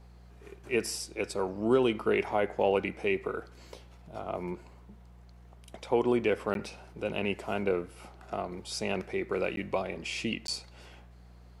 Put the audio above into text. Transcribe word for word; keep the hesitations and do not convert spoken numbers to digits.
it's it's a really great high quality paper, um, totally different than any kind of um, sandpaper that you'd buy in sheets.